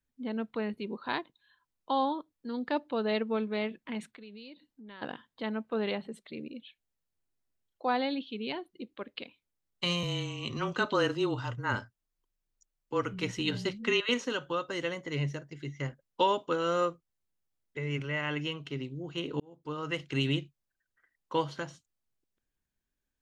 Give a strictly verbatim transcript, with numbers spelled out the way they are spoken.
ya no puedes dibujar, o nunca poder volver a escribir nada, ya no podrías escribir. ¿Cuál elegirías y por qué? Eh, nunca poder dibujar nada. Porque si yo sé escribir, se lo puedo pedir a la inteligencia artificial. O puedo pedirle a alguien que dibuje, o puedo describir cosas